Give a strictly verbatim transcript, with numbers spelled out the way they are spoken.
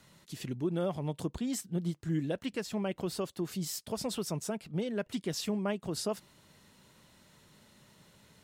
qui fait le bonheur en entreprise. Ne dites plus l'application Microsoft Office trois cent soixante-cinq, mais l'application Microsoft